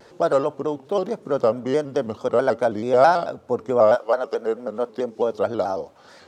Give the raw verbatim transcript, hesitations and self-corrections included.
para los productores, pero también de mejorar la calidad porque va, van a tener menos tiempo de traslado.